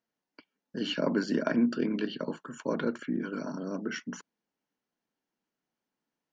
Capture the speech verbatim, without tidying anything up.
Ich habe Sie eindringlich aufgefordert, für Ihre arabischen Freunde zu beten.